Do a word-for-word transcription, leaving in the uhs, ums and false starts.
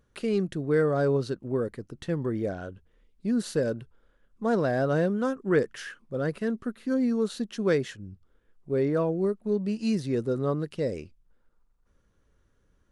came to where I was at work at the timber yard, you said, 'My lad, I am not rich, but I can procure you a situation where your work will be easier than on the quay.'